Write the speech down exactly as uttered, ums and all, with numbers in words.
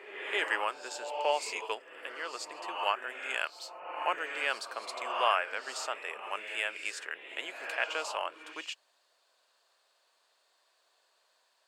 Hey everyone, this is Paul Siegel, and you're listening to Wandering D Ms. Wandering D Ms comes to you live every Sunday at one p.m. Eastern, and you can catch us on Twitch.